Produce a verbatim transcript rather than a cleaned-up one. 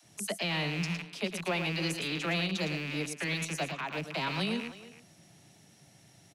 and kids going into this age range and the experiences I've had with families,